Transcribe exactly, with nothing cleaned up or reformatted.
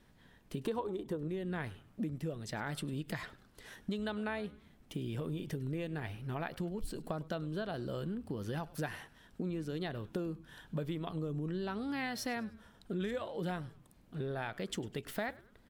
Thì cái hội nghị thường niên này bình thường chả ai chú ý cả. Nhưng năm nay thì hội nghị thường niên này nó lại thu hút sự quan tâm rất là lớn của giới học giả cũng như giới nhà đầu tư. Bởi vì mọi người muốn lắng nghe xem liệu rằng là cái chủ tịch Fed